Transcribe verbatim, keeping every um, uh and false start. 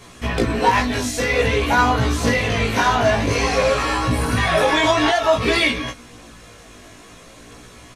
Like the city, how the city, how the here, but we will never be.